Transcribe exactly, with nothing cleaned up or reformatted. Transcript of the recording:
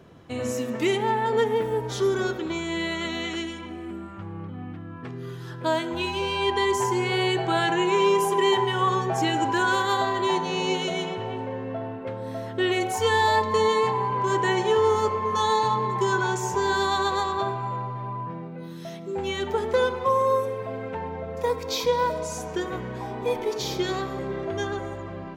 Из белых журавлей они до сей поры с времен тех дальних летят и подают нам голоса. Не потому так часто и печально